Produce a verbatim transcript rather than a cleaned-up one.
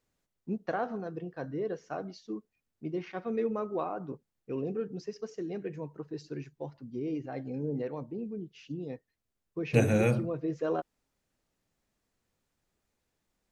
entravam na brincadeira, sabe? Isso me deixava meio magoado. Eu lembro, não sei se você lembra de uma professora de português, a Ayane, era uma bem bonitinha. Poxa, eu lembro que Aham. uma vez ela